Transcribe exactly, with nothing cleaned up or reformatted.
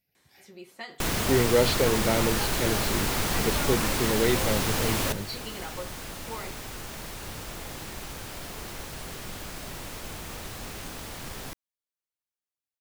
to be sent to Doing Rushdown and Diamonds, Tennessee, was split between away fans and home fans. Picking it up was pouring.